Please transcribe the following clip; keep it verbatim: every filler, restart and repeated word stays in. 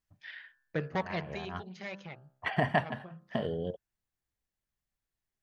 เป็นพวกได้แอนตี้เลยเนาะ กุ้งแช่แข็งครับคุณ เออ